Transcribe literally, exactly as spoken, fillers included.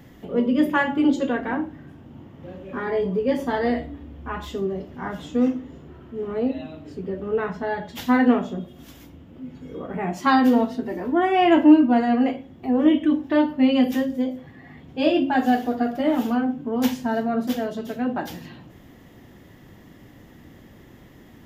ওইদিকে সাড়ে তিনশো টাকা আর এইদিকে সাড়ে আটশো দেয় আটশো নয় না সাড়ে আটশো সাড়ে নশো হ্যাঁ সাড়ে নশো টাকা মানে এরকমই বাজার মানে এমনই টুকটাক হয়ে গেছে যে এই বাজার কটাতে আমার পুরো সাড়ে বারোশো তেরোশো টাকার বাজার।